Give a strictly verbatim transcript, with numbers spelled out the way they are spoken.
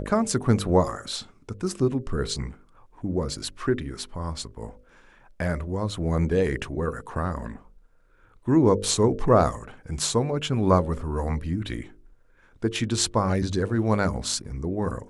The consequence was that this little person, who was as pretty as possible, and was one day to wear a crown, grew up so proud and so much in love with her own beauty that she despised everyone else in the world.